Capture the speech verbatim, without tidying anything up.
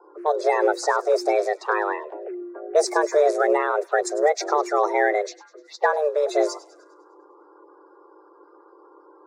gem of Southeast Asia, Thailand. This country is renowned for its rich cultural heritage, stunning beaches,